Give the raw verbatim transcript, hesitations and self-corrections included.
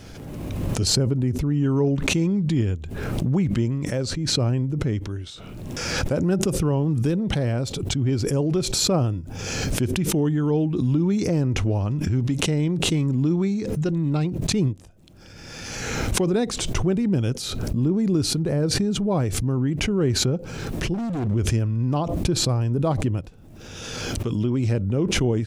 The seventy-three-year-old king did, weeping as he signed the papers. That meant the throne then passed to his eldest son, fifty-four-year-old Louis Antoine, who became King Louis the nineteenth. For the next twenty minutes, Louis listened as his wife, Marie Theresa, pleaded with him not to sign the document. But Louis had no choice